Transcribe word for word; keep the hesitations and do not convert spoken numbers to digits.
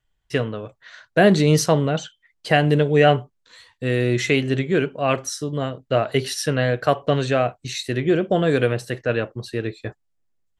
yanında var. Bence insanlar kendine uyan e, şeyleri görüp artısına da eksisine katlanacağı işleri görüp ona göre meslekler yapması gerekiyor.